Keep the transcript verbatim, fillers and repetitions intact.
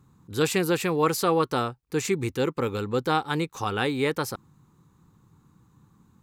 जशें जशें वर्सा वता तशी भितर प्रगल्भता आनी खोलाय येत आसा.